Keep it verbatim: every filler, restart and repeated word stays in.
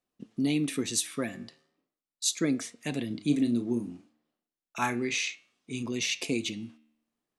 named for his friend, strength evident even in the womb, Irish, English, Cajun,